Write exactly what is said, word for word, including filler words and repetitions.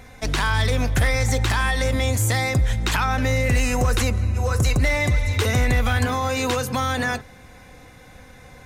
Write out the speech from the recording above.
They call him crazy, call him insane. Tommy Lee was his, was his name. They never know he was born a